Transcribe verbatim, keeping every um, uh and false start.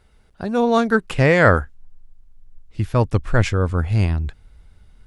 I no longer care." He felt the pressure of her hand.